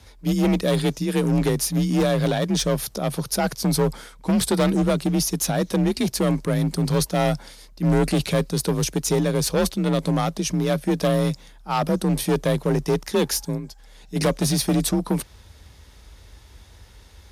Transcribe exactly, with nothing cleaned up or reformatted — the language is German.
wie ihr mit euren Tieren umgeht, wie ihr eure Leidenschaft einfach zeigt und so, kommst du dann über eine gewisse Zeit dann wirklich zu einem Brand und hast da die Möglichkeit, dass du was Spezielleres hast und dann automatisch mehr für deine Arbeit und für deine Qualität kriegst. Und ich glaube, das ist für die Zukunft